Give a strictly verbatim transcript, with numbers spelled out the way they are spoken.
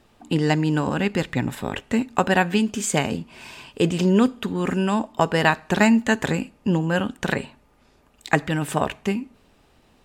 il La minore per pianoforte, opera ventisei, ed il Notturno, opera trentatré, numero tre. Al pianoforte